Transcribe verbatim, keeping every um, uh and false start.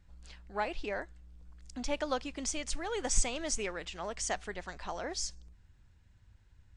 right here and take a look. You can see it's really the same as the original except for different colors.